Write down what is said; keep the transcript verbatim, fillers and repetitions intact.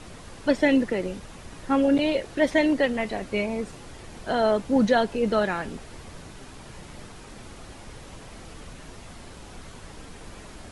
पसंद करें। हम उन्हें प्रसन्न करना चाहते हैं इस अ, पूजा के दौरान।